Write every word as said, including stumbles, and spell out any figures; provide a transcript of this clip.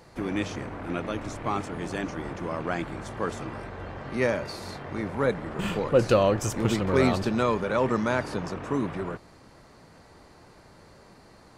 To initiate, and I'd like to sponsor his entry into our rankings personally. Yes, we've read your reports. My dog just pushing him around. You'll be pleased to know that Elder Maxon's approved your